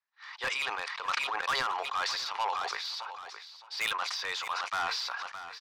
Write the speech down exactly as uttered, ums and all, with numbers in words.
ja ilmeettömät kuin ajanmukaisissa valokuvissa, silmät seisovat päässä.